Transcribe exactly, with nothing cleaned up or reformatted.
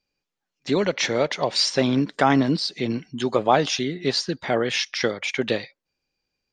The older church of Saint Gynens in Długowiecki is the parish church today.